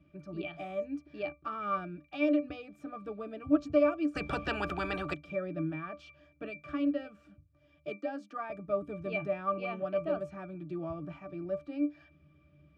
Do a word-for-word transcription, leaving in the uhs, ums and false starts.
until the yes. end. Yeah. Um, and it made some of the women, which they obviously put them with women who could carry the match, but it kind of, it does drag both of them yeah. down yeah, when one of them does. is having to do all of the heavy lifting.